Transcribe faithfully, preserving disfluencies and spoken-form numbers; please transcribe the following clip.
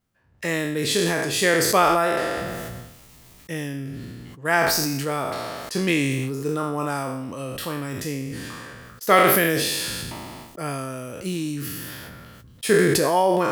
and they shouldn't have to share the spotlight. And Rhapsody Drop, to me, was the number one album of twenty nineteen. Start to finish, uh, Eve, tribute to all women.